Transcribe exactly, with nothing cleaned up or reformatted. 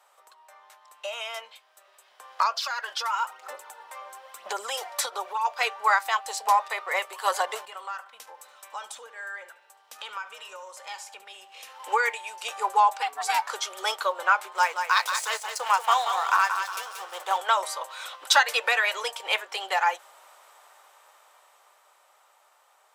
And I'll try to drop the link to the wallpaper where I found this wallpaper at, because I do get a lot of people on Twitter and in my videos asking me, where do you get your wallpapers at? Could you link them? And I'll be like, like I just save them to my phone, or I just use them and don't know. So I'm trying to get better at linking everything that I